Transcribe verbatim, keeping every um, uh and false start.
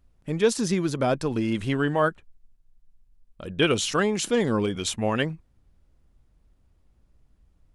And just as he was about to leave, he remarked, "I did a strange thing early this morning."